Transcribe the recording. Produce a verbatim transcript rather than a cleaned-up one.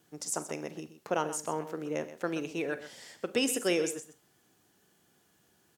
to something that he put on his phone for me to for me to hear. But basically, it was this